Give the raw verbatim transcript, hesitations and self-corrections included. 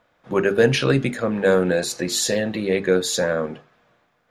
would eventually become known as the San Diego Sound.